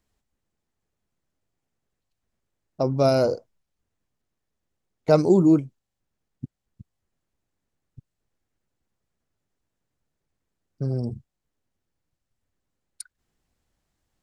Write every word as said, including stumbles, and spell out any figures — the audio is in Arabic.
طب آه، كم؟ قول قول. مم.